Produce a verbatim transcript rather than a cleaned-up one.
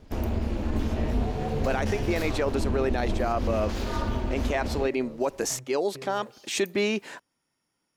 But I think the N H L does a really nice job of encapsulating what the skills comp should be.